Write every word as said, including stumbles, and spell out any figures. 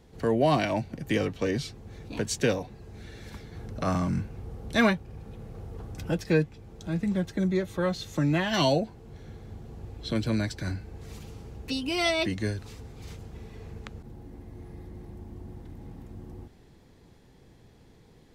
for a while at the other place, yeah. but still. Um, anyway, that's good. I think that's going to be it for us for now. So until next time. Be good. Be good.